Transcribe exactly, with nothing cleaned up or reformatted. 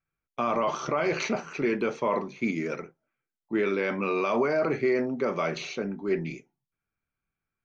Ar ochrau llychlyd y ffordd hir, gwelem lawer hen gyfaill yn gwenu.